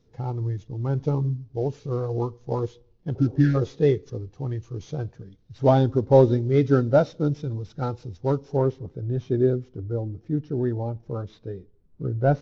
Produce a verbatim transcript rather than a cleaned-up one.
economy's momentum, bolster our workforce, and prepare our state for the twenty-first century. That's why I'm proposing major investments in Wisconsin's workforce with initiatives to build the future we want for our state. We're investing